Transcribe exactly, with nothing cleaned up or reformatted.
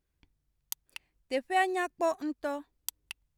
Teƒea nya kpɔ ŋutɔ.